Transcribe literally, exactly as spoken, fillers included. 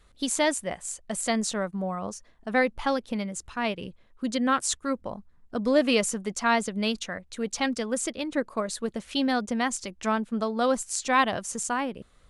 He says this, a censor of morals, a very pelican in his piety, who did not scruple, oblivious of the ties of nature, to attempt illicit intercourse with a female domestic drawn from the lowest strata of society.